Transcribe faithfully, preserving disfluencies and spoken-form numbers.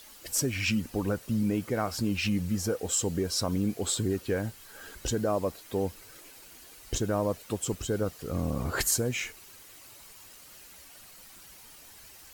Chceš žít podle té nejkrásnější vize o sobě samým, o světě, předávat to, předávat to, co předat uh, chceš?